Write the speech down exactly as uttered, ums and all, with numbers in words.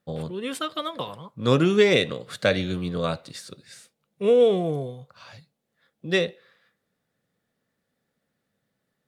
プロデューサーかなんかかな。ノルウェーのふたり組のアーティストです。おお、はい。で